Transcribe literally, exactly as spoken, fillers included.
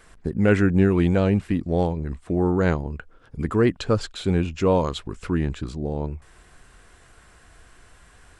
It measured nearly nine feet long and four around, and the great tusks in his jaws were three inches long.